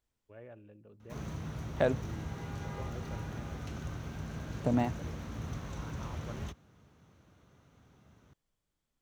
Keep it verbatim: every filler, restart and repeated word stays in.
وهي اللي قدام حلو تمام